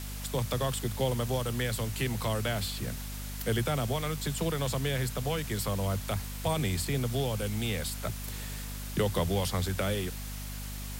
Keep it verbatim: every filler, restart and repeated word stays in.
kaksituhattakaksikymmentäkolme vuoden mies on Kim Kardashian. Eli tänä vuonna nyt sitten suurin osa miehistä voikin sanoa, että panisin vuoden miestä. Joka vuosihan sitä ei